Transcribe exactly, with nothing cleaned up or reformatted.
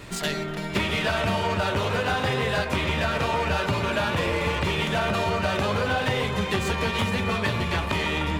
Écoutez ce que disent les commères du quartier.